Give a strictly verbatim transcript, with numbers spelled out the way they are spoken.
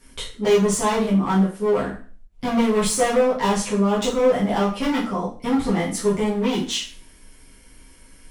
lay beside him on the floor, and there were several astrological and alchemical implements within reach.